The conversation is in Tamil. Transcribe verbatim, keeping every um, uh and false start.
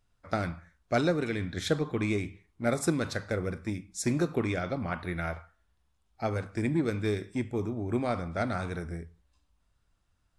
தான் பல்லவர்களின் ரிஷப கொடியை நரசிம்ம சக்கரவர்த்தி சிங்க கொடியாக மாற்றினார். அவர் திரும்பி வந்து இப்போது ஒரு மாதம்தான் ஆகிறது.